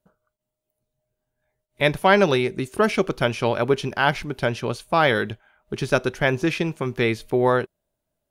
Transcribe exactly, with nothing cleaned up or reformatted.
And finally, the threshold potential at which an action potential is fired, which is at the transition from phase four